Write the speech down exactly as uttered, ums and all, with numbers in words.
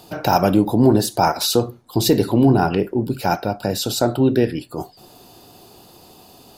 Si trattava di un comune sparso con sede comunale ubicata presso Sant'Ulderico.